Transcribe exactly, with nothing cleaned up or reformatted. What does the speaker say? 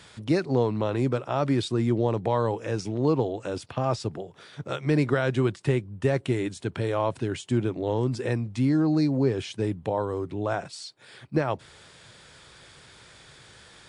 get loan money, but obviously you want to borrow as little as possible. Uh, many graduates take decades to pay off their student loans and dearly wish they'd borrowed less. Now,